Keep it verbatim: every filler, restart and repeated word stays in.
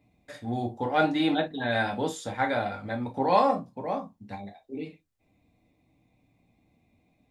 والقرآن دي مادة بُص حاجة م م قرآن، قرآن أنت هتقول إيه؟